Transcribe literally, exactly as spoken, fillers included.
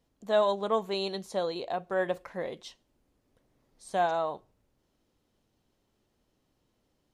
though a little vain and silly, a bird of courage. So